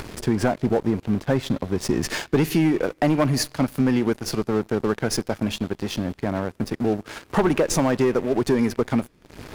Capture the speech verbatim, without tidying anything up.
to exactly what the implementation of this is. But if you, uh, anyone who's kind of familiar with the sort of the, the, the recursive definition of addition in piano arithmetic will probably get some idea that what we're doing is we're kind of